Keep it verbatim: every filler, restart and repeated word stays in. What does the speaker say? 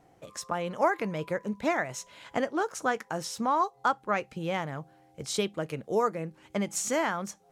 Mixed by an organ maker in Paris, and it looks like a small upright piano. It's shaped like an organ, and it sounds